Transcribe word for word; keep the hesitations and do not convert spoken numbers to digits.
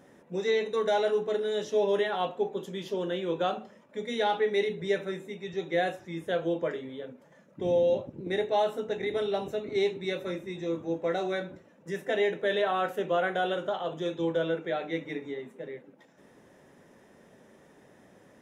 मुझे एक दो डॉलर ऊपर शो हो रहे हैं, आपको कुछ भी शो नहीं होगा क्योंकि यहाँ पे मेरी बी एफ आई सी की जो गैस फीस है वो पड़ी हुई है। तो मेरे पास तकरीबन लमसम एक बी एफ आई सी जो वो पड़ा हुआ है, जिसका रेट पहले आठ से बारह डॉलर था, अब जो है दो डॉलर पे आ गया, गिर गया इसका रेट।